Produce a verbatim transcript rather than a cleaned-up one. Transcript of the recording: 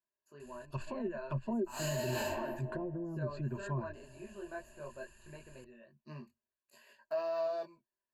one. A fight, Canada, a fight happened, and crowd around so to see the, the fight. One is usually Mexico, but Jamaica made it in. Mm. Um,